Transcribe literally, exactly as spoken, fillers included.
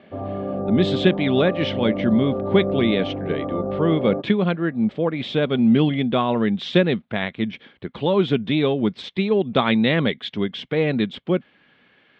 The Mississippi legislature moved quickly yesterday to approve a two hundred forty-seven million dollars incentive package to close a deal with Steel Dynamics to expand its footprint.